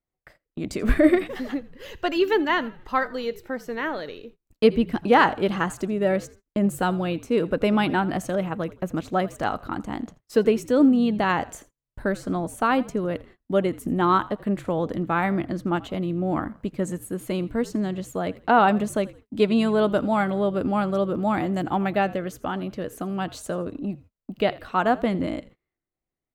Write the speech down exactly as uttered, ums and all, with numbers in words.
YouTuber. But even then, partly it's personality. It becomes yeah, it has to be there in some way too, but they might not necessarily have like as much lifestyle content. So they still need that personal side to it, but it's not a controlled environment as much anymore because it's the same person. They're just like, oh, I'm just like giving you a little bit more and a little bit more and a little bit more. And then, oh my God, they're responding to it so much. So you get caught up in it.